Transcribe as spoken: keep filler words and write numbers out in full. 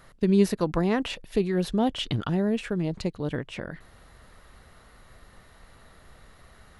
The musical branch figures much in Irish Romantic literature.